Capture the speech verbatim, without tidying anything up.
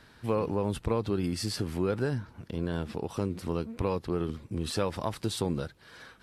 Waar, waar ons praat oor Jesus se woorde en uh, vanoggend wil ek praat oor om jouself af te sonder.